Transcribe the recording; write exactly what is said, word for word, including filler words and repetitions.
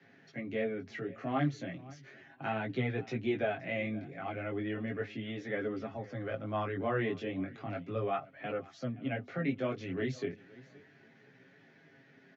been gathered through crime scenes, uh, gathered together. And I don't know whether you remember a few years ago, there was a whole thing about the Māori warrior gene that kind of blew up out of some, you know, pretty dodgy research.